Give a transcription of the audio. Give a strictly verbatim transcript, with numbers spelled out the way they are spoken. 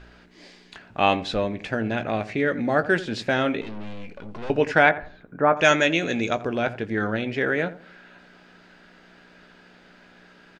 Um, so let me turn that off here. Markers is found in the global track drop-down menu in the upper left of your arrange area.